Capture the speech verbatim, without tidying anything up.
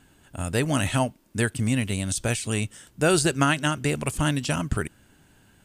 Uh, they want to help their community, and especially those that might not be able to find a job pretty